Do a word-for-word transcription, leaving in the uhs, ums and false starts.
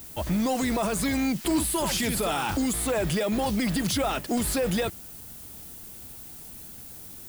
Новий магазин «Тусовщиця». Усе для модних дівчат. Усе для...